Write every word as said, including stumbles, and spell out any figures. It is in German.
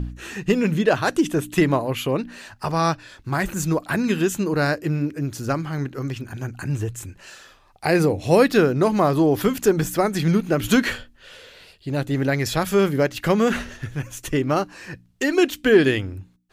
Hin und wieder hatte ich das Thema auch schon, aber meistens nur angerissen oder im, im Zusammenhang mit irgendwelchen anderen Ansätzen. Also heute nochmal so fünfzehn bis zwanzig Minuten am Stück, je nachdem wie lange ich es schaffe, wie weit ich komme, das Thema Imagebuilding.